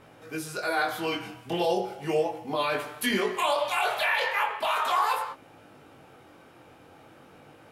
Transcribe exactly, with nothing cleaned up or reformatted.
This is an absolute blow your mind deal. Oh, okay, now fuck off!